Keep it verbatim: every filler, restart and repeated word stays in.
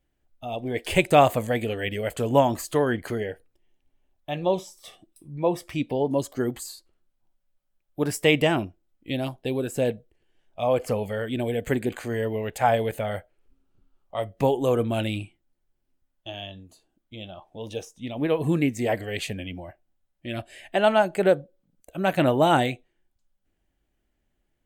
Uh, we were kicked off of regular radio after a long, storied career. And most most people, most groups would have stayed down. You know, they would have said, oh, it's over. You know, we had a pretty good career. We'll retire with our our boatload of money. And, you know, we'll just, you know, we don't, who needs the aggravation anymore? You know, and I'm not going to, I'm not going to lie.